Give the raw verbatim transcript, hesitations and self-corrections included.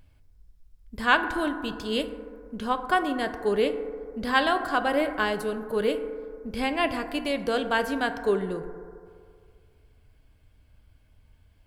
ঢাকঢোল পিটিয়ে, ঢক্কা নিনাদ করে, ঢালাও খাবারের আয়োজন করে ঢ্যাঙা ঢাকিদের দল বাজিমাত করল।